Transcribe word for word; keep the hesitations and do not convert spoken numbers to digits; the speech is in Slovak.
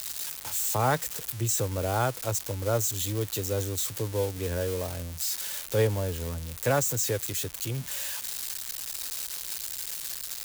A fakt by som rád aspoň raz v živote zažil Super Bowl, kde hrajú Lions. To je moje želanie. Krásne sviatky všetkým.